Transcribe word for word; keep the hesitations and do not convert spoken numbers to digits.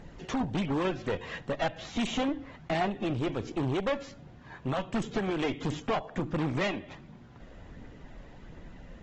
Two big words there, the abscission and inhibits. Inhibits, not to stimulate, to stop, to prevent.